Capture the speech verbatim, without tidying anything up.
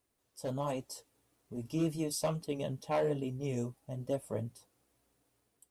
Tonight, we give you something entirely new and different.